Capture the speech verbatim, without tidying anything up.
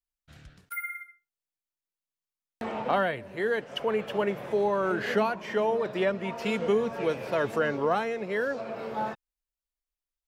All right, here at twenty twenty-four SHOT Show at the M D T booth with our friend Ryan here.